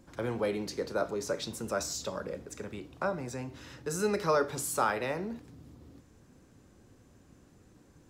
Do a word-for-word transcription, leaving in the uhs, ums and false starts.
I've been waiting to get to that blue section since I started. It's gonna be amazing. This is in the color Poseidon.